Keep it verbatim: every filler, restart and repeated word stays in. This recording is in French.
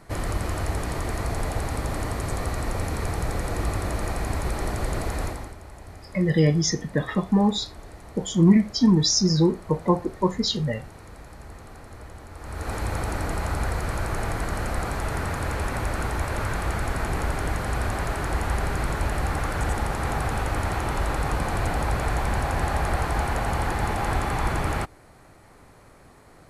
Elle réalise cette performance pour son ultime saison en tant que professionnelle.